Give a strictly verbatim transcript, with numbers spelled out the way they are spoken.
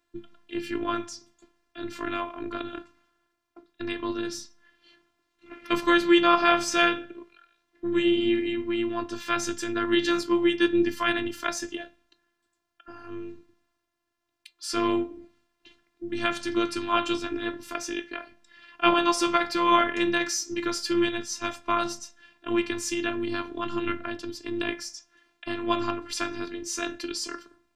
if you want, and for now I'm gonna enable this. Of course, we now have said we we want the facets in the regions, but we didn't define any facet yet. Um, so we have to go to modules and enable facet A P I. I went also back to our index because two minutes have passed, and we can see that we have one hundred items indexed and one hundred percent has been sent to the server.